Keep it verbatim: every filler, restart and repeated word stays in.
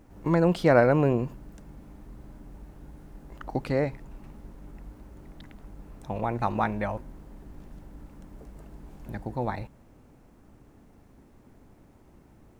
ไม่ต้องเคลียร์อะไรแล้วมึงโอเคสองวันสามวันเดี๋ยวเดี๋ยวกูก็ไหว